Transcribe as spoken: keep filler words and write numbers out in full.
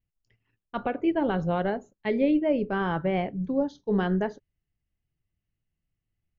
A partir d'aleshores, a Lleida hi va haver dues comandes